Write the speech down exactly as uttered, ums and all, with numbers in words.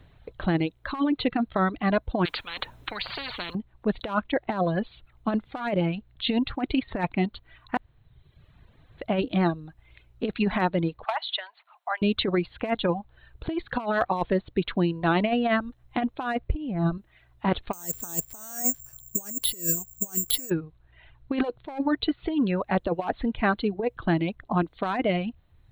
Clinic calling to confirm an appointment for Susan with Doctor Ellis on Friday, June twenty-second at eight a m If you have any questions or need to reschedule, please call our office between nine a m and five p m at five five five, one two one two. We look forward to seeing you at the Watson County W I C Clinic on Friday,